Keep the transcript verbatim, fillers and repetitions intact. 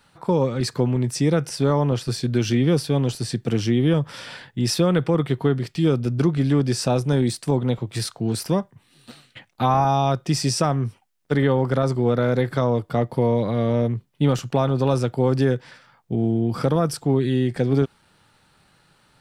Kako iskomunicirati sve ono što si doživio, sve ono što si preživio i sve one poruke koje bih htio da drugi ljudi saznaju iz tvog nekog iskustva. A ti si sam prije ovog razgovora rekao kako uh, imaš u planu dolazak ovdje u Hrvatsku i kad budeš